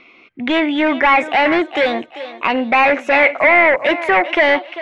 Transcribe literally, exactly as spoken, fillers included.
give you guys anything. And Belle said, oh, it's okay.